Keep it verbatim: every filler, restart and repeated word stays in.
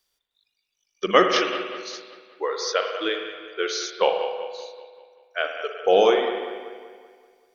The merchants were assembling their stores, and the boy